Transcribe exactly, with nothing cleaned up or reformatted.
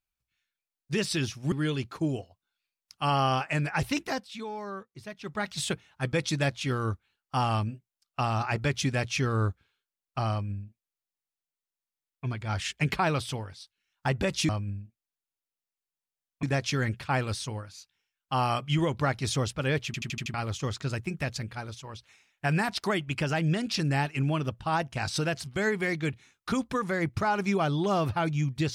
This is really cool. Uh, and I think that's your, is that your practice? I bet you that's your, um, uh, I bet you that's your, um, oh my gosh, Ankylosaurus. I bet you, um, that's your Ankylosaurus. Uh, you wrote Brachiosaurus, but I bet you Ankylosaurus because I think that's Ankylosaurus. And that's great because I mentioned that in one of the podcasts. So that's very, very good. Cooper, very proud of you. I love how you dis